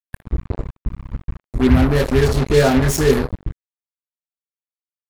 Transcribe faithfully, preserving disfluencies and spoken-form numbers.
मान लीजिए अखिलेश जी के आने से